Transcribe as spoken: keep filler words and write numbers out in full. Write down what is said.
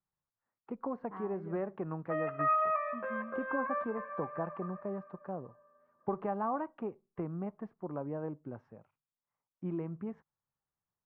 ¿Qué cosa ah, quieres yo. ver que nunca hayas visto? Uh-huh. ¿Qué cosa quieres tocar que nunca hayas tocado? Porque a la hora que te metes por la vía del placer y le empiezas